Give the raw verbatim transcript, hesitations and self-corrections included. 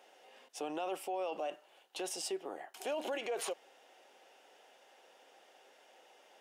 So another foil, but just a super rare. Feeling pretty good so